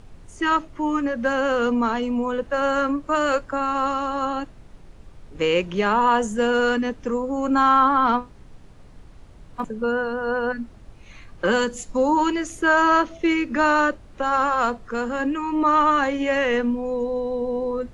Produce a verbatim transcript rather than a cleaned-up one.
se-afundă mai mult în păcat. Veghează într-una văd, îți spun să fii gata că nu mai e mult.